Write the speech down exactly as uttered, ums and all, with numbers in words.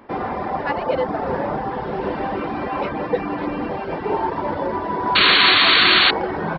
I think it is on.